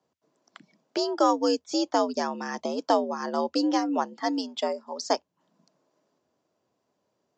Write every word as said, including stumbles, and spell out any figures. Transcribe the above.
邊個會知道油麻地道華路邊間雲吞麵最好食